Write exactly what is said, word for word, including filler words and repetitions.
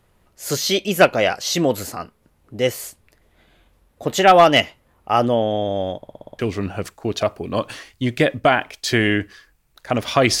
寿司居酒屋下津さんです。こちらはね、あのー、children have caught up or not, you get back to kind of high